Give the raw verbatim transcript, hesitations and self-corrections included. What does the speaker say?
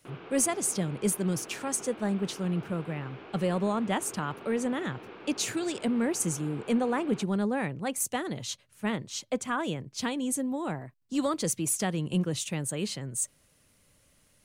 Rosetta Stone is the most trusted language learning program, available on desktop or as an app. It truly immerses you in the language you want to learn, like Spanish, French, Italian, Chinese, and more. You won't just be studying English translations.